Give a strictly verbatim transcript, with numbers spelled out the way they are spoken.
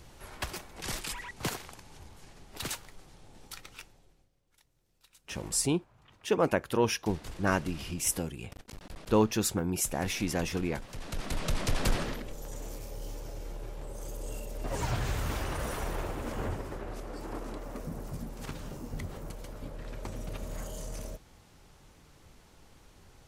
Čomsi, čo má tak trošku nádych histórie. To, čo sme my starší zažili ako...